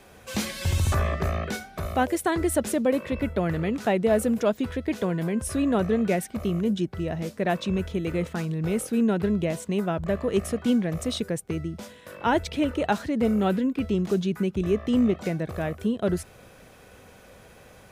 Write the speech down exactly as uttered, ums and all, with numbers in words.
पाकिस्तान के सबसे बड़े cricket tournament Quaid-e-Azam trophy cricket tournament सुई नॉर्दर्न गैस की टीम ने जीत लिया है। कराची में खेले गए फाइनल में सुई नॉर्दर्न गैस ने वापडा को एक सौ तीन रन से शिकस्त दे दी। आज खेल के आखिरी दिन नॉर्दर्न की टीम को जीतने के लिए तीन विकेटें दरकार थीं और उस